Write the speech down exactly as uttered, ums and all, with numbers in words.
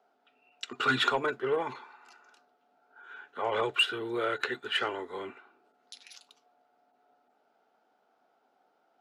please comment below. It all helps to uh, keep the channel going.